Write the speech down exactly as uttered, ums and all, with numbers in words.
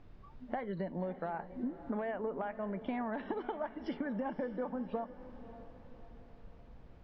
That just didn't look right. The way it looked like on the camera, it looked like she was down there doing something.